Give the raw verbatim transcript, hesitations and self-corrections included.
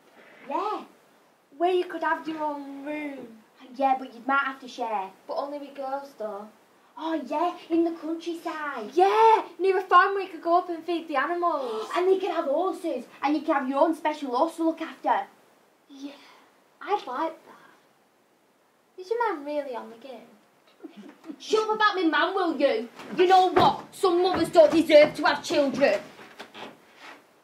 Yeah. Where you could have your own room. Yeah, but you might have to share. But only with girls though. Oh yeah, in the countryside. Yeah, near a farm where you could go up and feed the animals. And they could have horses, and you could have your own special horse to look after. Yeah, I'd like that. Is your man really on the game? Shut up about me man, will you? You know what? Some mothers don't deserve to have children.